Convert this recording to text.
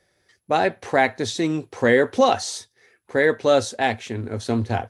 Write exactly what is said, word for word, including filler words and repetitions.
by practicing Prayer Plus, Prayer Plus action of some type.